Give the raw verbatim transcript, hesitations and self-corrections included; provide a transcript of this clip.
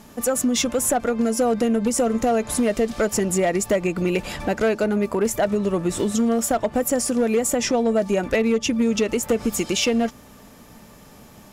წელს მშპ-ს საპროგნოზო ოდენობის ორი კoma ექვსი პროცენტზე არის დაგეგმილი. Მაკროეკონომიკური სტაბილურობის უზრუნველსაყოფად სასურველია საშუალოვადიან პერიოდში ბიუჯეტის დეფიციტის შენარჩუნება.